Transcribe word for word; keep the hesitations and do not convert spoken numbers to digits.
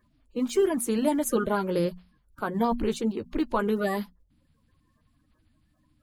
Insurance இல்லன்னு சொல்றாங்களே, கண் ஆபரேஷன் எப்படி பண்ணுவேன்?